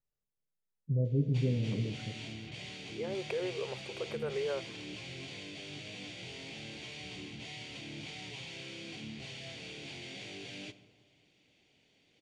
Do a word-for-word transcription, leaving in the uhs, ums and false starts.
ده بعيد ازاي يعني ايه مش فاهم. يعني كده بيبقى محطوطة كده اللي هي